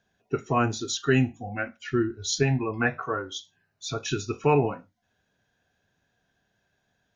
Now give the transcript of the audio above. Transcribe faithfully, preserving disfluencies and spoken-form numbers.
defines the screen format through assembler macros such as the following.